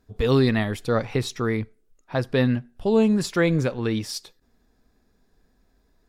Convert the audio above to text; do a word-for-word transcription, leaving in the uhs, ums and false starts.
billionaires throughout history, has been pulling the strings at least.